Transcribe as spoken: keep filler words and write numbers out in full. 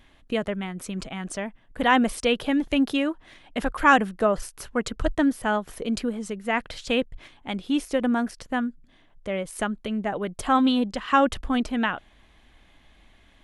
the other man seemed to answer. "Could I mistake him, think you? If a crowd of ghosts were to put themselves into his exact shape, and he stood amongst them, there is something that would tell me how to point him out."